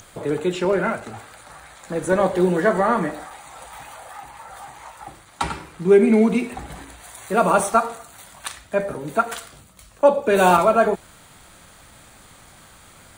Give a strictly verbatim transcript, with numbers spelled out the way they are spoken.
Perché ci vuole un attimo. Mezzanotte uno c'ha fame. Due minuti e la pasta è pronta. Oppela, guarda come...